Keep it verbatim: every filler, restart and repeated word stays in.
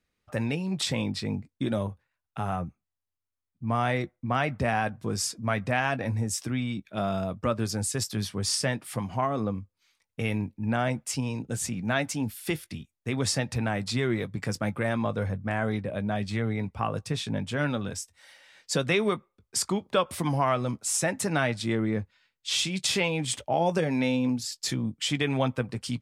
The name changing, you know, um, my my dad was, my dad and his three uh, brothers and sisters were sent from Harlem in nineteen, let's see, nineteen fifty. They were sent to Nigeria because my grandmother had married a Nigerian politician and journalist. So they were scooped up from Harlem, sent to Nigeria. She changed all their names to, she didn't want them to keep